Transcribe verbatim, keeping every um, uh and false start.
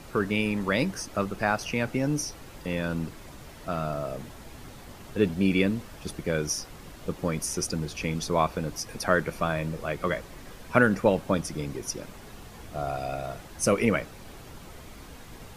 per game ranks of the past champions, and uh, I did median just because the points system has changed so often. It's it's hard to find, like, okay, one hundred twelve points a game gets you in. Uh, so anyway,